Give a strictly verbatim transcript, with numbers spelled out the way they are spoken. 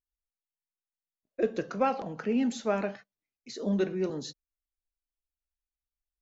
It tekoart oan kreamsoarch is ûnderwilens.